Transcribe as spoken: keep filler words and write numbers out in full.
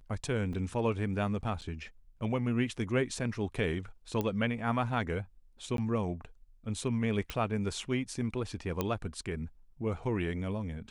I turned and followed him down the passage, and when we reached the great central cave, saw that many Amahagga, some robed, and some merely clad in the sweet simplicity of a leopard skin, were hurrying along it.